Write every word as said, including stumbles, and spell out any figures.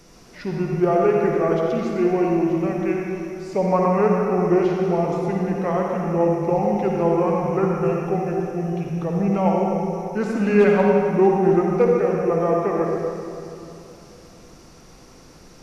विश्व विद्यालय के राष्ट्रीय सेवा योजना के समन्वयक पूर्णेश कुमार सिंह ने कहा कि लॉकडाउन के दौरान ब्लड बैंकों में खून की कमी ना हो, इसलिए हम लोग निरंतर कैंप लगाकर रखें।